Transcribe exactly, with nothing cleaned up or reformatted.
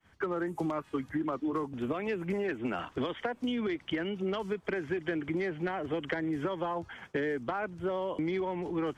Na rynku ma swój klimat urok. Dzwonię z Gniezna. W ostatni weekend nowy prezydent Gniezna zorganizował e, bardzo miłą uroczystość.